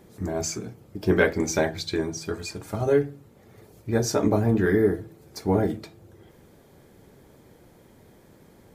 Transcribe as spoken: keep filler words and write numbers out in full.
Mass, he came back in the sacristy and the server said, "Father, you got something behind your ear. It's white."